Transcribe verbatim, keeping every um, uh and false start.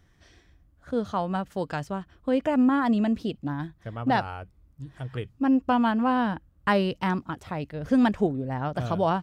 คือเขามาโฟกัสว่าเฮ้ยแกรมมาอันนี้มันผิดนะแบบอังกฤษมันประมาณว่า I am a tiger ซึ่งมันถูกอยู่แล้วแต่เขาบอกว่า